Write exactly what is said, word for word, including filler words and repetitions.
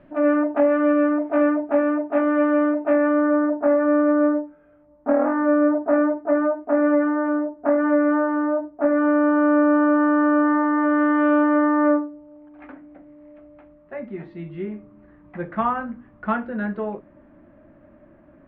Thank you, C G. The Con Continental